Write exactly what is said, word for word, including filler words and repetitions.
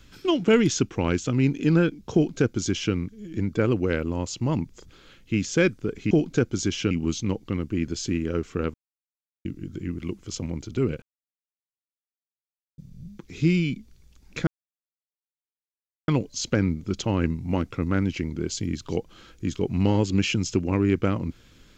Not very surprised. I mean, in a court deposition in Delaware last month, he said that he court deposition was not going to be the C E O forever. He would look for someone to do it. He cannot spend the time micromanaging this. He's got he's got Mars missions to worry about, and